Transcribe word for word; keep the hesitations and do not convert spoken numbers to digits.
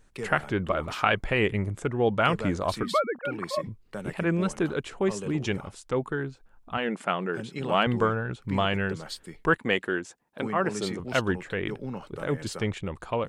Attracted by the high pay and considerable bounties offered by the gun club, he had enlisted a choice legion of stokers, iron founders, lime burners, miners, brickmakers, and artisans of every trade, without distinction of color.